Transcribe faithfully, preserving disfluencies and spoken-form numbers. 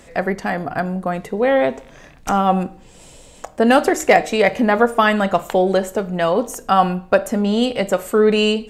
every time I'm going to wear it. Um, the notes are sketchy. I can never find like a full list of notes, um, but to me, it's a fruity,